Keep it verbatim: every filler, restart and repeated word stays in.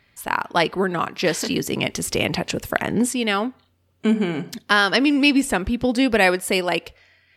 that. Like, we're not just using it to stay in touch with friends, you know? Mm-hmm. Um, I mean, maybe some people do, but I would say like